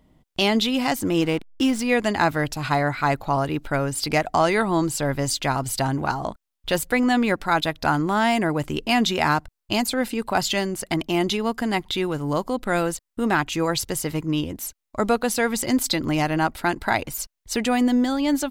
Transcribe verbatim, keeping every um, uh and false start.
Angie has made it easier than ever to hire high-quality pros to get all your home service jobs done well. Just bring them your project online or with the Angie app, answer a few questions, and Angie will connect you with local pros who match your specific needs. Or book a service instantly at an upfront price. So join the millions of